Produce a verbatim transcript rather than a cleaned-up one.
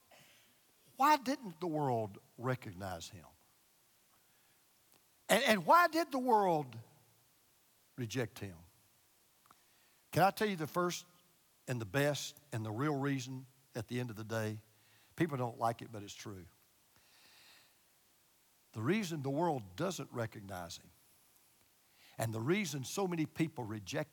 Why didn't the world recognize him? And, and why did the world reject him? Can I tell you the first and the best and the real reason at the end of the day? People don't like it, but it's true. The reason the world doesn't recognize him and the reason so many people reject